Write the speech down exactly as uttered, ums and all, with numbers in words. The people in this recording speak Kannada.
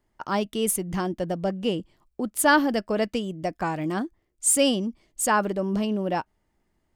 ಆಯ್ಕೆ ಸಿದ್ಧಾಂತದ ಬಗ್ಗೆ ಉತ್ಸಾಹದ ಕೊರತೆಯಿದ್ದ ಕಾರಣ, ಸೇನ್ ಸಾವಿರದ ಒಂಬೈನೂರ